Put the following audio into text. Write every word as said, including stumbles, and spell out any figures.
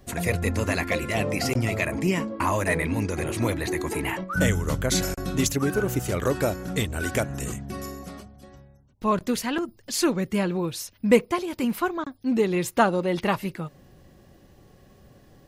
Ofrecerte toda la calidad, diseño y garantía ahora en el mundo de los muebles de cocina. Eurocasa, distribuidor oficial Roca en Alicante. Por tu salud, súbete al bus. Bectalia te informa del estado del tráfico.